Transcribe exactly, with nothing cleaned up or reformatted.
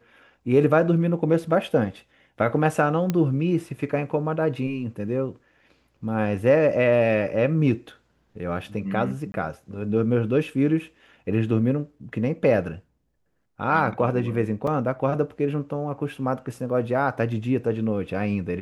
E ele vai dormir no começo bastante. Vai começar a não dormir se ficar incomodadinho, entendeu? Mas é, é, é mito. Eu acho que tem casos e Hum, casos. Do- Dos meus dois filhos, eles dormiram que nem pedra. Ah, ah, acorda de boa. vez em quando? Acorda porque eles não estão acostumados com esse negócio de, ah, tá de dia, tá de noite ainda.